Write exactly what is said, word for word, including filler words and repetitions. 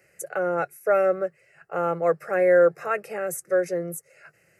uh, from um, or prior podcast versions